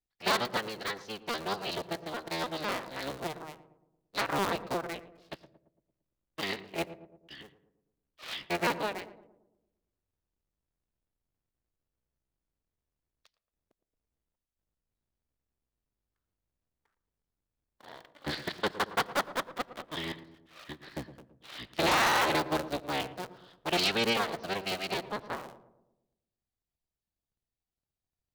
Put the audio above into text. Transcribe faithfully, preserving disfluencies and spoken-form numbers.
Claro, también transita, ¿no? Y lo que te va a crear la, la luz verde. La roja y corre. ¿Te acuerdas? Claro, por supuesto. Pero yo veré, sobre qué veré, por favor.